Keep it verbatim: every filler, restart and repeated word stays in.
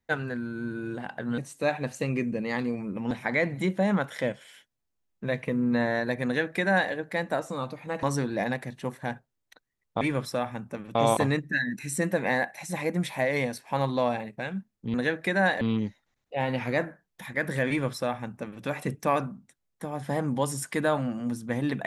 من ال... من تستريح نفسيا جدا يعني، ومن الحاجات دي فاهم هتخاف. لكن لكن غير كده، غير كده انت اصلا هتروح هناك، المناظر اللي عينك هتشوفها غريبة بصراحة. انت بتحس ان اه. انت تحس ان انت يعني تحس ان الحاجات دي مش حقيقية، سبحان الله يعني فاهم. من غير كده امم. يعني حاجات حاجات غريبة بصراحة. انت بتروح تقعد تقعد فاهم باصص كده ومزبهل